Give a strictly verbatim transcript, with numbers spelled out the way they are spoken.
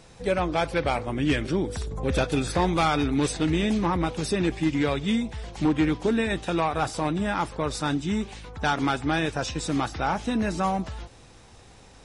گرانقدر برنامه امروز حجت الاسلام و المسلمین محمد حسین پیریایی مدیر کل اطلاع رسانی افکارسنجی در مجمع تشخیص مصلحت نظام